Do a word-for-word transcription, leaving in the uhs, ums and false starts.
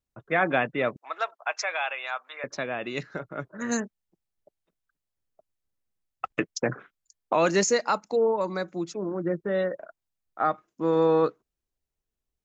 क्या गाती है आप, मतलब अच्छा गा रही हैं आप भी, अच्छा गा रही है। अच्छा। और जैसे आपको मैं पूछूं, जैसे आप